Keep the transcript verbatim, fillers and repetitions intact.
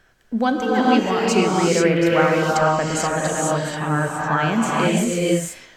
One thing that we want to reiterate as well when we talk about this all the time with our clients is, is